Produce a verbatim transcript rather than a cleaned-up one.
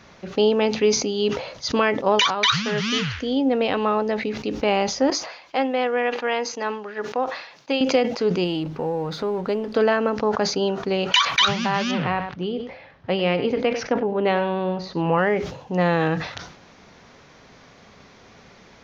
Payment received Smart All Out for fifty na may amount na fifty pesos and may reference number po dated today po. So, ganito lamang po kasimple ang bagong update. Ayan, itetext ka po ng Smart na